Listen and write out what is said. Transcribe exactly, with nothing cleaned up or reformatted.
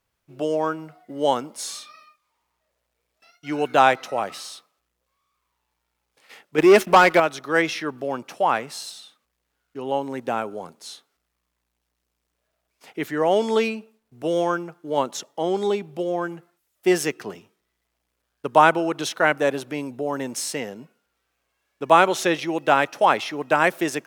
born once, you will die twice. But if by God's grace you're born twice, you'll only die once. If you're only born once, only born physically, the Bible would describe that as being born in sin. The Bible says you will die twice. You will die physically.